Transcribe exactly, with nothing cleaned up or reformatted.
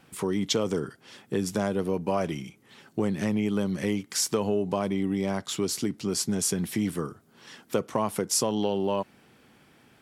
for each other is that of a body. When any limb aches, the whole body reacts with sleeplessness and fever. The Prophet sallallahu